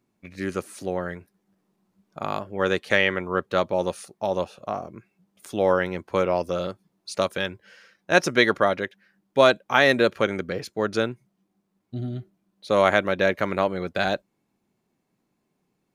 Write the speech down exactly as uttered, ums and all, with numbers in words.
to do the flooring, uh, where they came and ripped up all the all the um, flooring and put all the stuff in. That's a bigger project, but I ended up putting the baseboards in. Mm-hmm. So I had my dad come and help me with that.